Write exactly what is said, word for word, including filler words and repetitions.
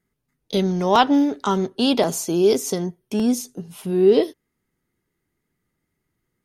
Im Norden am Edersee sind dies Wöh